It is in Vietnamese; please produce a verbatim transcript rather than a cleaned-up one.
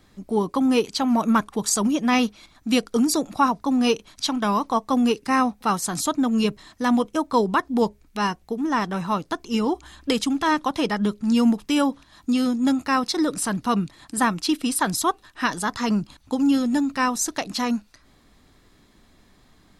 của công nghệ trong mọi mặt cuộc sống hiện nay, việc ứng dụng khoa học công nghệ, trong đó có công nghệ cao vào sản xuất nông nghiệp là một yêu cầu bắt buộc và cũng là đòi hỏi tất yếu để chúng ta có thể đạt được nhiều mục tiêu như nâng cao chất lượng sản phẩm, giảm chi phí sản xuất, hạ giá thành cũng như nâng cao sức cạnh tranh.